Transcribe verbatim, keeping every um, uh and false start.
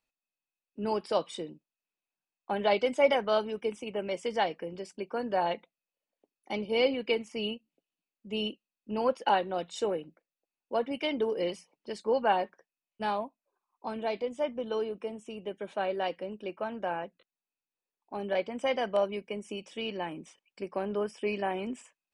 notes option. On right hand side above, you can see the message icon. Just click on that. And here you can see the notes are not showing. What we can do is just go back. Now, on right hand side below, you can see the profile icon. Click on that. On right hand side above, you can see three lines. Click on those three lines.